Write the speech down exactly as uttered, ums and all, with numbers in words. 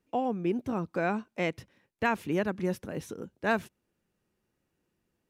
år mindre gør, at der er flere, der bliver stresset. Der er